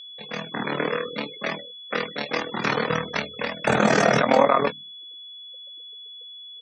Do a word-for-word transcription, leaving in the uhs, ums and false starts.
Vediamo ora lo